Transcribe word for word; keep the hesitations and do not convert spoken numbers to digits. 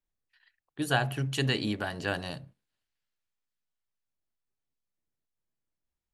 Güzel. Türkçe de iyi bence hani.